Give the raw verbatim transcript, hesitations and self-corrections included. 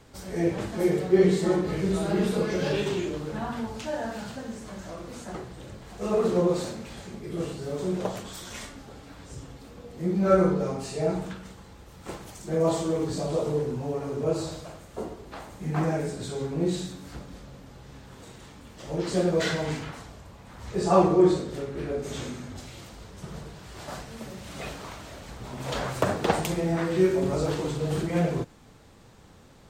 E, e, e, Jesucristo przeżył. Allora questo lo semplifica, tu stai facendo in arroganza, me va solo che sta usando il nuovo bus, in realtà sono mis. Or se ne va con is how it goes in the person. Quindi energia con cosa cosa non si viene.